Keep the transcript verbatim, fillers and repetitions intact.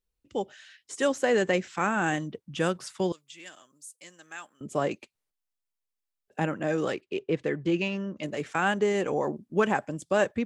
people still say that they find jugs full of gems in the mountains. Like, I don't know, like if they're digging and they find it or what happens, but people